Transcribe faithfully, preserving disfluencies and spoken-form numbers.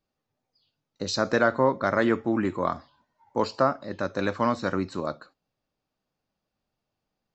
Esaterako garraio publikoa, posta eta telefono zerbitzuak.